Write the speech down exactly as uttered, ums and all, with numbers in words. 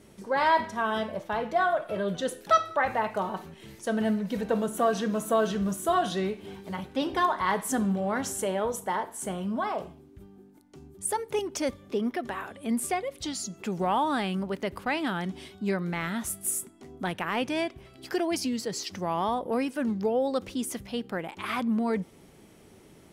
grab time. If I don't, it'll just pop right back off. So I'm gonna give it the massage, massage, massage, and I think I'll add some more sails that same way. Something to think about, instead of just drawing with a crayon your masts like I did, you could always use a straw or even roll a piece of paper to add more